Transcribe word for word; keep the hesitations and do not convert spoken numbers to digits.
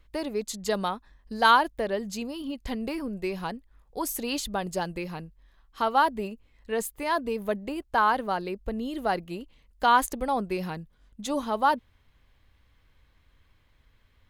ਪਾਤਰ ਵਿਚ ਜਮਾ ਲਾਰ ਤਰਲ ਜਿਵੇਂ ਹੀ ਠੰਢੇ ਹੁੰਦੇ ਹਨ, ਉਹ ਸਰੇਸ਼ ਬਣ ਜਾਂਦੇ ਹਨ, ਹਵਾ ਦੇ ਰਸਤਿਆਂ ਦੇ ਵੱਡੇ ਤਾਰ ਵਾਲੇ ਪਨੀਰ ਵਰਗੇ ਕਾਸਟ ਬਣਾਉਂਦੇ ਹਨ, ਜੋ ਹਵਾ